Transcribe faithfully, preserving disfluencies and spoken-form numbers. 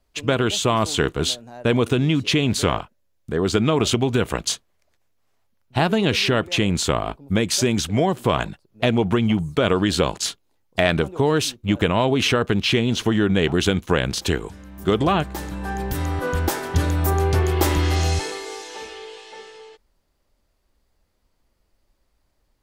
much better saw surface than with the new chainsaw. There was a noticeable difference. Having a sharp chainsaw makes things more fun and will bring you better results. And of course, you can always sharpen chains for your neighbors and friends too. Good luck!